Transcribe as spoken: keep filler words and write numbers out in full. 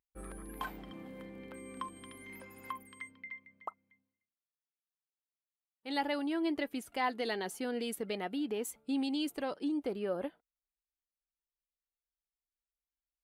En la reunión entre fiscal de la Nación Liz Benavides y ministro Interior,